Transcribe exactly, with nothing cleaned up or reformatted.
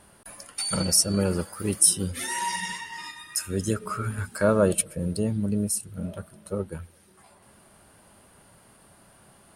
None se amaherezo kuba iki? Tuvuge ko akabaye icwende muri Miss Rwanda katoga?.